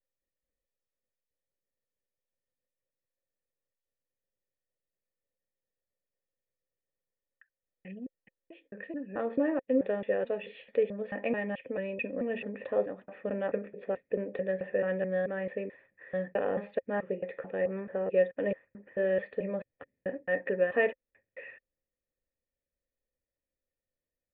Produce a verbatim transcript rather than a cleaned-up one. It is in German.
Mhm. Okay. Auf meiner Kinder ja, dass ich dich muss eng einer Menschen Englisch und eintausendachthundertfünfundzwanzig bin in der für eine Mainstream erste Margaret schreiben jetzt und ich ich muss Gewährheit